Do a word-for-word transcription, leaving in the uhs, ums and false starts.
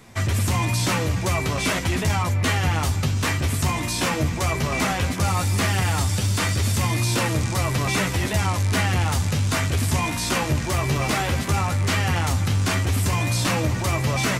Funk Soul Brother, check it out now. Funk Soul Brother, right about now. Funk Soul Brother, check it out now. Funk Soul Brother, right about now. Funk Soul Brother, check